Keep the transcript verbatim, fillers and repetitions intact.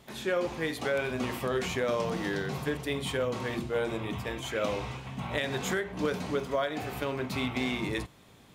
Show pays better than your first show, your fifteenth show pays better than your tenth show. And the trick with, with writing for film and T V is